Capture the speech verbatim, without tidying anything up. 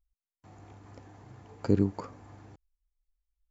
крюк